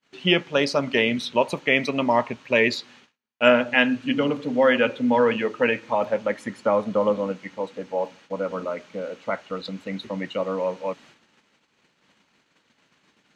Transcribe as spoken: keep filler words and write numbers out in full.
here, play some games, lots of games on the marketplace, uh, and you don't have to worry that tomorrow your credit card had like six thousand dollars on it because they bought whatever, like uh, tractors and things from each other, or, or